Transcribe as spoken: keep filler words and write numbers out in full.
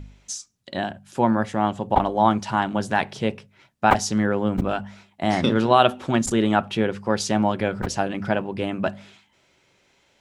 uh, former Toronto football in a long time was that kick by Samir Lumumba. And there was a lot of points leading up to it. Of course, Samuel Gilchrist had an incredible game, but